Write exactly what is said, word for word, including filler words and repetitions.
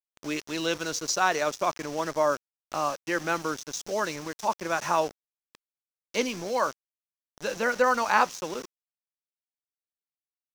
we, we live in a society. I was talking to one of our uh, dear members this morning, and we were talking about how anymore th- there, there are no absolutes.